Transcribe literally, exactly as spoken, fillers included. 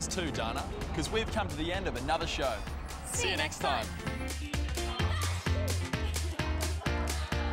too, Dana, because we've come to the end of another show. See, See you next time. time.